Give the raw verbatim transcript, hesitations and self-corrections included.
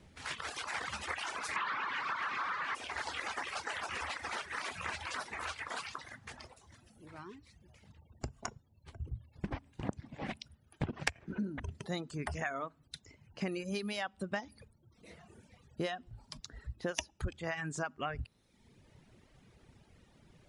Thank you, Carol. Can you hear me up the back? Yeah. Yeah. Just put your hands up like